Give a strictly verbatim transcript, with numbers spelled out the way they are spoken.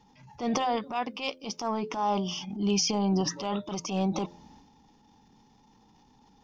Dentro del parque está ubicado el Liceo Industrial Presidente